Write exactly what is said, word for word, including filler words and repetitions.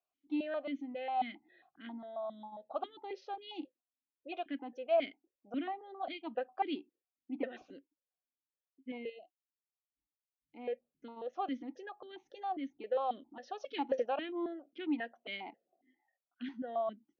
最近はですね、あの、子供と一緒に見る形で、ドラえもんの映画ばっかり見てます。で、えーっと、そうですね、うちの子は好きなんですけど、まあ、正直私ドラえもん興味なくて、あの、